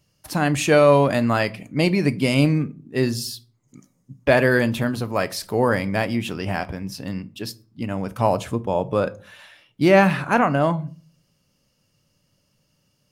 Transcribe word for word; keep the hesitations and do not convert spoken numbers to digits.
time show, and like maybe the game is better in terms of like scoring. That usually happens in just, you know, with college football. But yeah, I don't know.